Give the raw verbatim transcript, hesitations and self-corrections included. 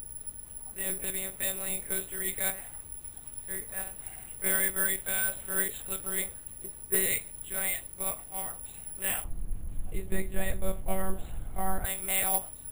The amphibian family in Costa Rica. Very fast. Very, very fast. Very slippery. Big, giant buff arms. Now, these big, giant buff arms are a male